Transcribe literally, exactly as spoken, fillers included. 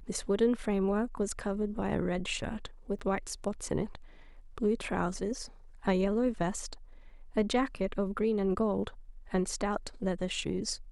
This wooden framework was covered by a red shirt with white spots in it, blue trousers, a yellow vest, a jacket of green and gold, and stout leather shoes.